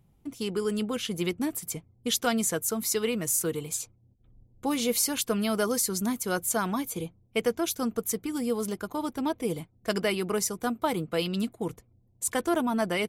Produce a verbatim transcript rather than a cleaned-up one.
ей было не больше девятнадцати, и что они с отцом все время ссорились. Позже все, что мне удалось узнать у отца о матери, это то, что он подцепил ее возле какого-то мотеля, когда ее бросил там парень по имени Курт, с которым она до этого